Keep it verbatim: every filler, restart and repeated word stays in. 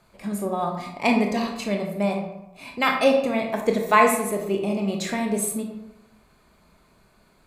comes along, and the doctrine of men, not ignorant of the devices of the enemy trying to sneak